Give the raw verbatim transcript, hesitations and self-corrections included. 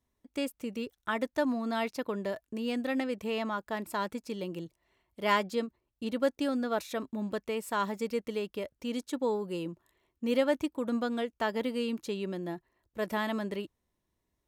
ത്തെ സ്ഥിതി അടുത്ത മൂന്നാഴ്ച കൊണ്ട് നിയന്ത്രണവിധേയമാക്കാൻ സാധിച്ചില്ലെങ്കിൽ രാജ്യം ഇരുപത്തിയൊന്ന് വർഷം മുമ്പത്തെ സാഹചര്യത്തിലേക്ക് തിരിച്ചുപോവുകയും നിരവധി കുടുംബങ്ങൾ തകരുകയും ചെയ്യുമെന്ന് പ്രധാനമന്ത്രി